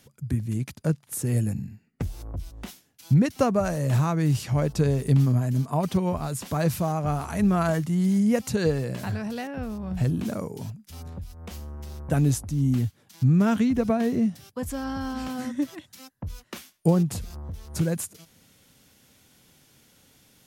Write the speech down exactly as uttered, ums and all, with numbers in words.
Bewegt erzählen. Mit dabei habe ich heute in meinem Auto als Beifahrer einmal die Jette. Hallo, hallo. Hello. Dann ist die Marie dabei. What's up? Und zuletzt